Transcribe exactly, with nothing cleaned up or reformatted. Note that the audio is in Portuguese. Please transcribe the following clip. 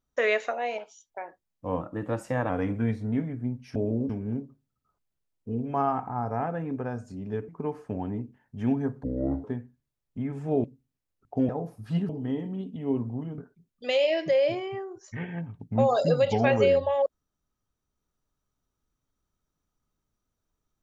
Eu ia falar essa, tá? Ó, letra C, arara. Em dois mil e vinte e um, uma arara em Brasília, microfone de um repórter e voou com ao vivo meme e orgulho. Meu Deus! Ó, eu vou te fazer uma